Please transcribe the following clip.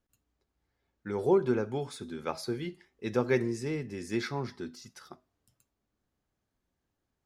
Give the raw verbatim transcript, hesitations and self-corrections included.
Le rôle de la Bourse de Varsovie est d'organiser des échanges de titres.